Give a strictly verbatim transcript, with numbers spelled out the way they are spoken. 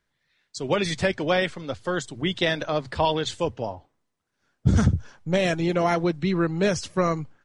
So what did you take away from the first weekend of college football? Man, you know, I would be remiss from